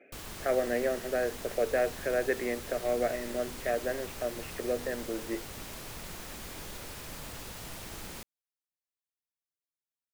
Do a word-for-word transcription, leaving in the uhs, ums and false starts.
توانایی آنها در استفاده از خرد بی‌انتها و اعمال کردنش بر مشکلات امروزی